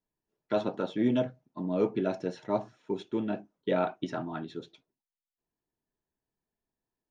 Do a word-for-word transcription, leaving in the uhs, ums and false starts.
kasvatas Wühner oma õpilastes rahvustunnet ja isamaalisust.